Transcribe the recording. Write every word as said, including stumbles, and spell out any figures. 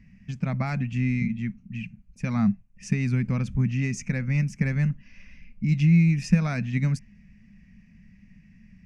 de trabalho de, de, de, sei lá, seis, oito horas por dia, escrevendo, escrevendo, e de, sei lá, de, digamos...